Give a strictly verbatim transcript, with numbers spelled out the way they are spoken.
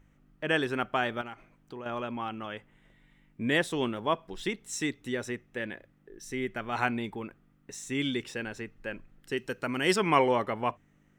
edellisenä päivänä tulee olemaan noi Nesun vappusitsit ja sitten siitä vähän niin kuin silliksenä sitten, sitten tämmönen isomman luokan vappu.